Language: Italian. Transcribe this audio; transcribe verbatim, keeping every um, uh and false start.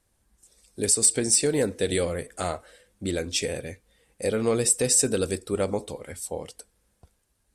Le sospensioni anteriori a "bilanciere" erano le stesse della vettura a motore Ford.